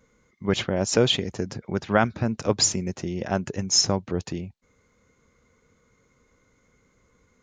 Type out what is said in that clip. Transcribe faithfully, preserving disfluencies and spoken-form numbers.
which were associated with rampant obscenity and insobriety.